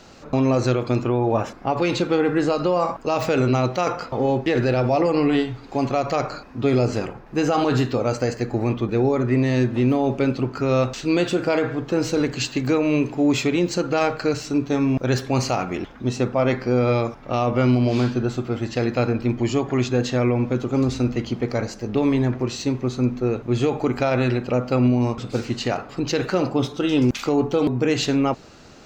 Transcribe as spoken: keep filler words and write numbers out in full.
unu la zero pentru Wasp. Apoi începem repriza a doua, la fel, în atac, o pierdere a balonului, contraatac, doi la zero. Dezamăgitor, asta este cuvântul de ordine, din nou, pentru că sunt meciuri care putem să le câștigăm cu ușurință dacă suntem responsabili. Mi se pare că avem momente de superficialitate în timpul jocului și de aceea luăm, pentru că nu sunt echipe care să te domine, pur și simplu sunt jocuri care le tratăm superficial. Încercăm, construim, căutăm breșe în